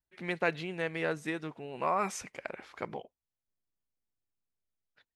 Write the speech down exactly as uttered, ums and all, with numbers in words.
apimentadinho, né? Meio azedo com. Nossa, cara, fica bom.